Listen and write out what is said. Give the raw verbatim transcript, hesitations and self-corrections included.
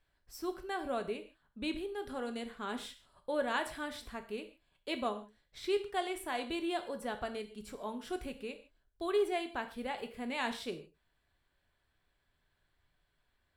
সুখনা হ্রদে বিভিন্ন ধরনের হাঁস ও রাজহাঁস থাকে এবং শীতকালে সাইবেরিয়া ও জাপানের কিছু অংশ থেকে পরিযায়ী পাখিরা এখানে আসে।